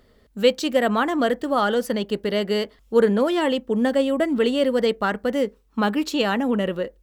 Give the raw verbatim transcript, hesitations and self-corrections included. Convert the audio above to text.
வெற்றிகரமான மருத்துவ ஆலோசனைக்குப் பிறகு ஒரு நோயாளி புன்னகையுடன் வெளியேறுவதைப் பார்ப்பது மகிழ்ச்சியான உணர்வு.